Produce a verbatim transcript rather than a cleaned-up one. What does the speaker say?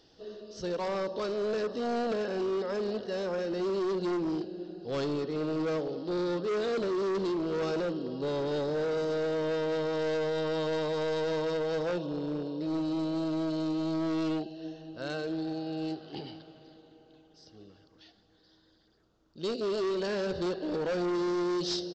صراط الذين أنعمت عليهم غير المغضوب عليهم ولا الضالين آمين. بسم الله الرحمن الرحيم. لإيلاف قريش